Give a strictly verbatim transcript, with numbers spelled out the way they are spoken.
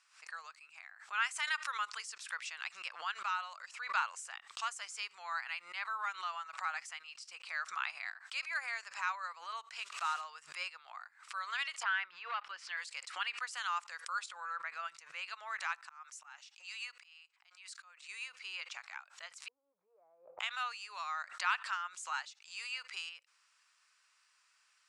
looking hair. When I sign up for monthly subscription, I can get one bottle or three bottles sent. Plus, I save more and I never run low on the products I need to take care of my hair. Give your hair the power of a little pink bottle with Vegamour. For a limited time, U Up listeners get twenty percent off their first order by going to vegamour.com slash UUP and use code U U P at checkout. That's V-E-G-A-M-O-U-R dot com slash U U P.